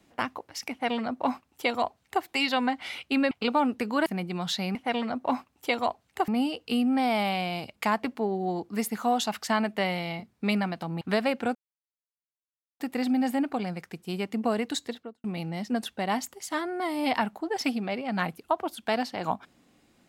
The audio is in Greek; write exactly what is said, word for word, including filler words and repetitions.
Τάκοπες και θέλω να πω κι εγώ. Ταυτίζομαι. Είμαι... Λοιπόν, την κούραση στην εγκυμοσύνη θέλω να πω κι εγώ. Είναι κάτι που δυστυχώς αυξάνεται μήνα με το μήνα. Βέβαια, οι πρώτοι τρεις μήνες δεν είναι πολύ ενδεικτικοί, γιατί μπορεί τους τρεις πρώτους μήνες να τους περάσετε σαν ε, αρκούδα σε χειμερή ανάρκη, όπως τους πέρασα εγώ.